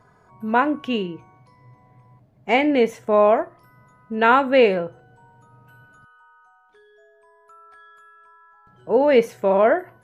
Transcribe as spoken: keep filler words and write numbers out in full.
monkey. N is for narwhal. O is for